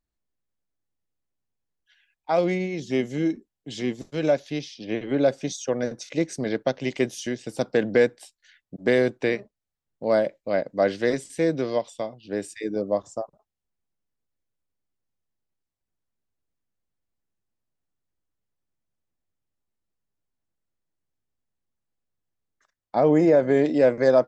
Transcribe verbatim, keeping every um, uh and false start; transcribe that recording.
Ah oui, j'ai vu, j'ai vu l'affiche, j'ai vu l'affiche sur Netflix, mais j'ai pas cliqué dessus. Ça s'appelle Bet, B E T. Ouais, ouais. Bah, je vais essayer de voir ça. Je vais essayer de voir ça. Ah oui, il y avait, il y avait la